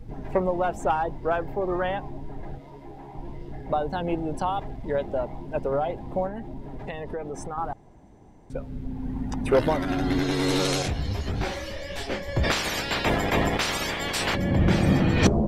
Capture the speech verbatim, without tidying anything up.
from the left side, right before the ramp. By the time you get to the top, you're at the at the right corner. Panic rev the snot out. So it's real fun.